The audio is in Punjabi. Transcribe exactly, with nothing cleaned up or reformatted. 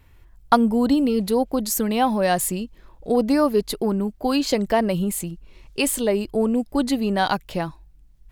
ਅੰਗੂਰੀ ਨੇ ਜੋ ਕੁੱਝ ਸੁਣਿਆ ਹੋਇਆ ਸੀ, ਉਹਦਿਓ ਵਿਚ ਉਹਨੂੰ ਕੋਈ ਸ਼ੰਕਾ ਨਹੀਂ ਸੀ, ਇਸ ਲਈ ਉਹਨੂੰ ਕੁੱਝ ਵੀ ਨਾ ਆਖਿਆ.